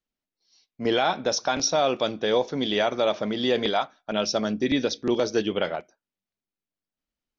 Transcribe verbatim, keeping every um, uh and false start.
Milà descansa al panteó familiar de la família Milà en el cementiri d'Esplugues de Llobregat.